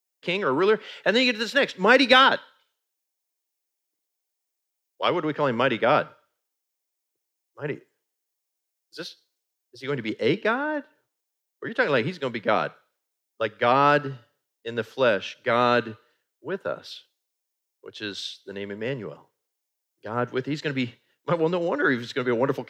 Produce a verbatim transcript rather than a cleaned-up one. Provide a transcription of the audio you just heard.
king or ruler. And then you get to this next, mighty God. Why would we call him mighty God? Mighty. Is this, is he going to be a God? Or are you talking like he's going to be God? Like God in the flesh, God with us, which is the name Emmanuel. God with, he's going to be, well, no wonder he's going to be a wonderful